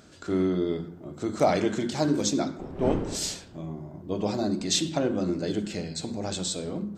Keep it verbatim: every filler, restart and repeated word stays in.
그, 그, 그 아이를 그렇게 하는 것이 낫고 또 어, 너도 하나님께 심판을 받는다 이렇게 선포를 하셨어요.